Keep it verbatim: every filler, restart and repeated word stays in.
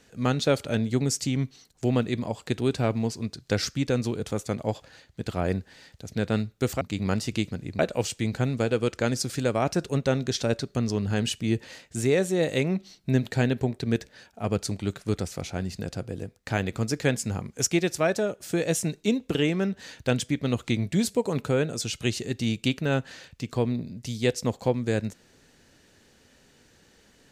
Mannschaft, ein junges Team, wo man eben auch Geduld haben muss und da spielt dann so etwas dann auch mit rein, dass man dann befreit gegen manche Gegner eben weit aufspielen kann, weil da wird gar nicht so viel erwartet und dann gestaltet man so ein Heimspiel sehr, sehr eng, nimmt keine Punkte mit, aber zum Glück wird das wahrscheinlich in der Tabelle keine Konsequenzen haben. Es geht jetzt weiter für Essen in Bremen, dann spielt man noch gegen Duisburg und Köln, also sprich die Gegner, die kommen, die jetzt noch kommen werden,